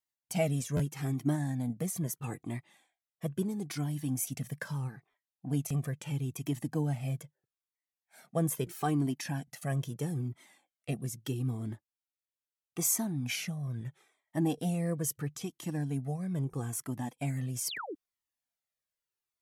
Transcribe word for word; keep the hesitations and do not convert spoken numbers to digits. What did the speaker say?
Terry's right-hand man and business partner had been in the driving seat of the car, waiting for Terry to give the go-ahead. Once they'd finally tracked Frankie down, it was game on. The sun shone, and the air was particularly warm in Glasgow that early spring.